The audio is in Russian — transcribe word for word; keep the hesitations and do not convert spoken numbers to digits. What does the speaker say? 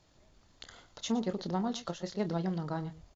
почему дерутся два мальчика в шесть лет вдвоем ногами